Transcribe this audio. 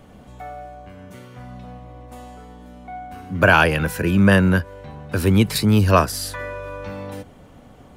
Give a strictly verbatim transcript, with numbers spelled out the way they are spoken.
Brian Freeman, Vnitřní hlas.